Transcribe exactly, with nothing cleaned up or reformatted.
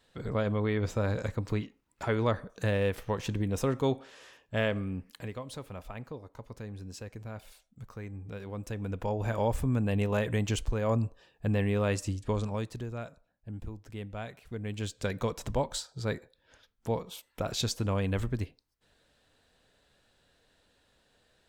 let him away with a, a complete howler uh, for what should have been the third goal. Um, and he got himself in a fankle a couple of times in the second half. McLean, at one time when the ball hit off him and then he let Rangers play on and then realised he wasn't allowed to do that and pulled the game back when Rangers like, got to the box. It's like, what's that's just annoying everybody.